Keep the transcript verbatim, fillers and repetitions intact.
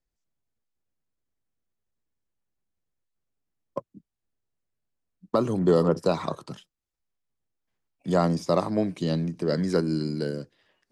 بالهم بيبقى مرتاح اكتر. يعني الصراحة ممكن يعني دي تبقى ميزة لل-